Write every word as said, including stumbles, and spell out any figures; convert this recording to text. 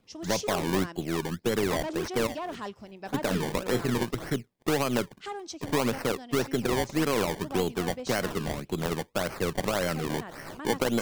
vapaan liikkuvuuden periaatteista. Esimerkiksi tuhannet Suomessa työskentelevät virolaiset joutuvat kärsimään, kun he eivät päässeet rajan yli. Joten